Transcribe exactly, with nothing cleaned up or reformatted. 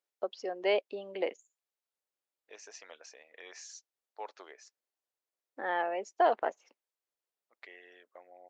Opción D, inglés. Esta sí me la sé, es portugués. A ver, estaba fácil. Ok, vamos